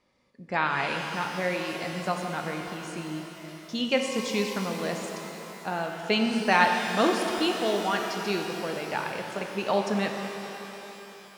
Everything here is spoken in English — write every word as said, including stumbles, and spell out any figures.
guy, not very and he's also not very PC. He gets to choose from a list of things that most people want to do before they die. It's like the ultimate